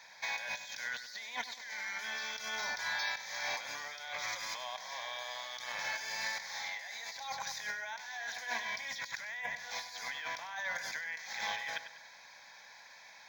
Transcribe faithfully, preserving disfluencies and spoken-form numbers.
That sure seems true when we're out at the bar. Yeah, you talk with your eyes when the music's cranked up, so you buy her a drink and leave it.